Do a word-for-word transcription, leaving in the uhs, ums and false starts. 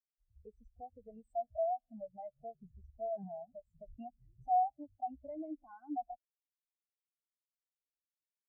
Esses cursos, eles são ótimos, né? Cursos de escola, uhum. são ótimos para incrementar, né?